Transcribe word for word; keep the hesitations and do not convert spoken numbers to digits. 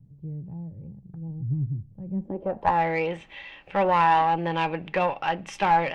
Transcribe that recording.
Dear Diary at the beginning. So I guess I kept diaries for a while, and then I would go, I'd start